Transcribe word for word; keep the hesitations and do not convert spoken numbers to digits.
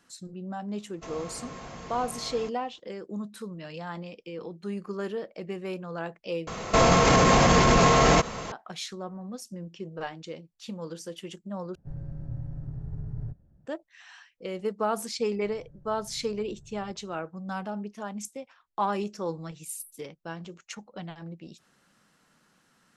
olsun, bilmem ne çocuğu olsun, bazı şeyler e, unutulmuyor. Yani e, o duyguları ebeveyn olarak ev aşılamamız mümkün bence. Kim olursa çocuk, ne olur. E, ve bazı şeylere bazı şeylere ihtiyacı var. Bunlardan bir tanesi de ait olma hissi. Bence bu çok önemli bir ihtiyaç.